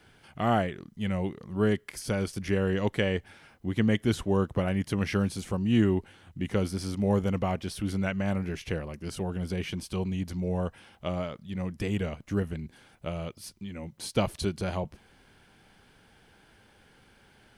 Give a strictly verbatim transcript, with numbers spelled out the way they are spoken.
all right, you know, Rick says to Jerry, okay, we can make this work, but I need some assurances from you because this is more than about just who's in that manager's chair. Like, this organization still needs more, uh, you know, data-driven, uh, you know, stuff to, to help